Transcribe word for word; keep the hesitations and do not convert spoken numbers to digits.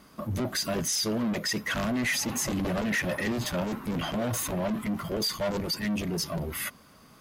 wuchs als Sohn mexikanisch-sizilianischer Eltern in Hawthorne im Großraum Los Angeles auf.